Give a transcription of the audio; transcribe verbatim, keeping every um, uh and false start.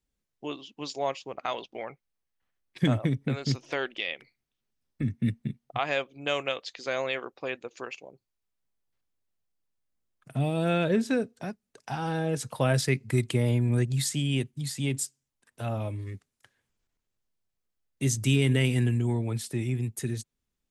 was was launched when I was born, um, and it's the third game. I have no notes because I only ever played the first one. Uh, is it? Uh, uh, it's a classic, good game. Like you see it, you see its um its D N A in the newer ones too, even to this.